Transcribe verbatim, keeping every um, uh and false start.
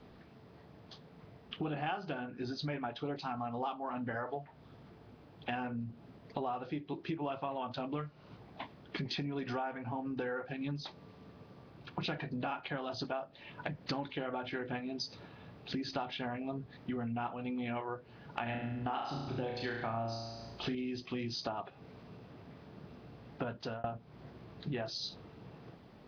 What it has done is it's made my Twitter timeline a lot more unbearable, and a lot of the people, people I follow on Tumblr continually driving home their opinions, which I could not care less about. I don't care about your opinions. Please stop sharing them. You are not winning me over. I am not sympathetic to your cause. Please, please stop. But, uh, yes.